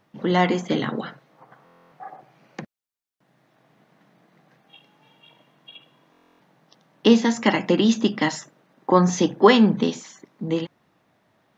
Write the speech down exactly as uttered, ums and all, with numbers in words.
moleculares del agua. Esas características consecuentes de